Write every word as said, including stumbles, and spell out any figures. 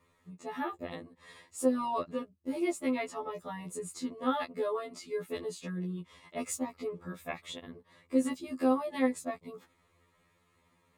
to happen. So the biggest thing I tell my clients is to not go into your fitness journey expecting perfection. Because if you go in there expecting